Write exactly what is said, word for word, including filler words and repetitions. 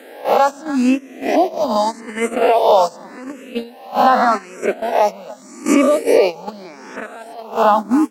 para assumir um conosco nesse propósito, pelo fim da violência contra a mulher. Se você, mulher, está passando por algum